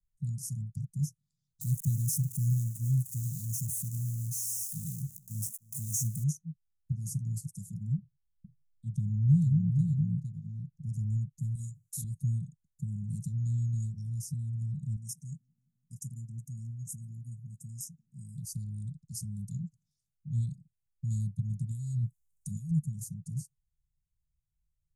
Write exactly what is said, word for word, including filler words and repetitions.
antes eran parques. Entonces podría ser como una vuelta a esas ferias eh, más clásicas, por decirlo de cierta forma. Y también, bien, ¿no? Claro, como retomando todo, como, como metal medio medieval, así, una, una mezcla. Este creo que último álbum, si no me equivoco, es eh, hacia el metal. Me, me permitiría tenerlos como Santos.